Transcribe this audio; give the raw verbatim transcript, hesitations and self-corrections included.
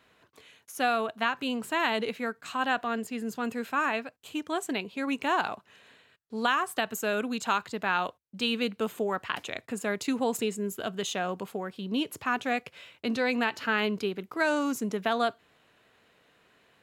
So that being said, if you're caught up on seasons one through five, keep listening. Here we go. Last episode, we talked about David before Patrick, because there are two whole seasons of the show before he meets Patrick. And during that time, David grows and develops.